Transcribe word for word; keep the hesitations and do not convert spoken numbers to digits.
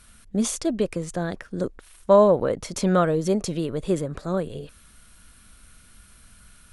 Mister Bickersdyke looked forward to tomorrow's interview with his employee.